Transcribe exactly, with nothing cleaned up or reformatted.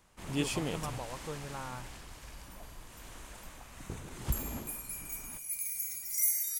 ยี่สิบเมตรมาบอกว่าเกินเวลา